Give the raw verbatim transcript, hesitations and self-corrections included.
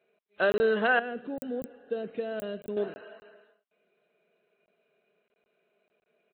ألهاكم التكاثر